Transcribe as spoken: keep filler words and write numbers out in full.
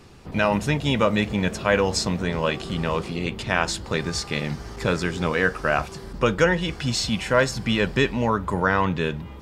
Now I'm thinking about making the title something like, you know, if you hate C A S, play this game, because there's no aircraft. But Gunner Heat P C tries to be a bit more grounded